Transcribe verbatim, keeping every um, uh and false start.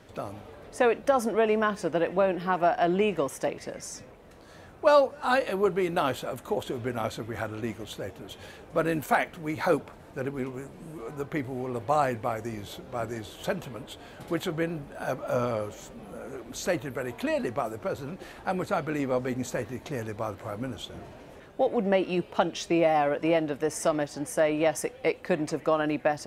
done. So it doesn't really matter that it won't have a, a legal status? Well, I, it would be nice, of course it would be nice if we had a legal status, but in fact we hope that it will, the people will abide by these, by these sentiments, which have been uh, uh, stated very clearly by the President, and which I believe are being stated clearly by the Prime Minister. What would make you punch the air at the end of this summit and say, yes, it, it couldn't have gone any better?